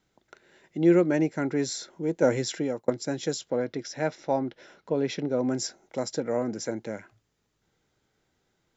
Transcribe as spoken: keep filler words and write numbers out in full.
In Europe, many countries with a history of consensus politics have formed coalition governments clustered around the centre.